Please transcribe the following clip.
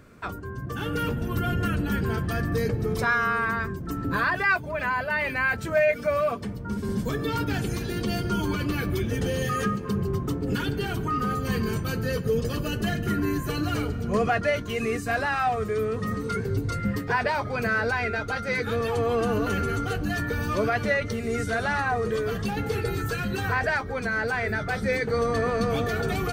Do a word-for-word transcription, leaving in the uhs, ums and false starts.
Cha, ada kuna line na chuego. Kunyoga silile nu wanya gulibe. Nada kuna line na batego. Overtaking is allowed. Overtaking is allowed. Ada kuna line na batego. Overtaking is allowed. Ada kuna line na batego.